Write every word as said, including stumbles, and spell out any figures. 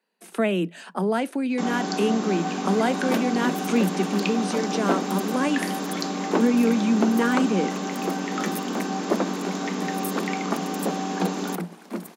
afraid, a life where you're not angry, a life where you're not freaked if you lose your job, a life where you're united.